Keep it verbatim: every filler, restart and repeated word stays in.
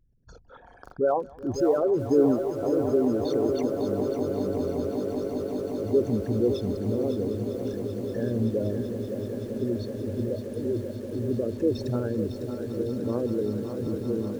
Well, you see, I was doing, I was doing research on different conditions in August, and uh, it, was, it, was, it was about this time, this time, this modeling between